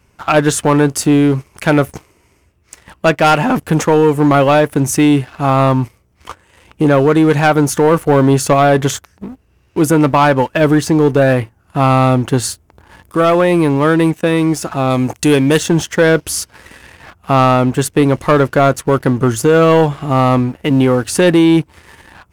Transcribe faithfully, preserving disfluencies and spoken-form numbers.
I just wanted to kind of let God have control over my life and see, um, you know, what he would have in store for me. So I just was in the Bible every single day, um, just growing and learning things, um, doing missions trips, um, just being a part of God's work in Brazil, um, in New York City,